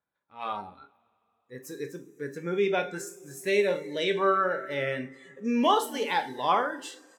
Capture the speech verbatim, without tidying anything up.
Uh, it's a, it's a it's a movie about this the state of labor and mostly at large.